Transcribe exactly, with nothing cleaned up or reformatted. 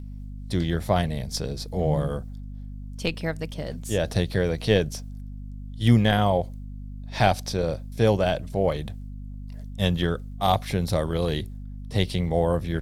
do your finances or take care of the kids. Yeah, take care of the kids. You now have to fill that void, and your options are really taking more of your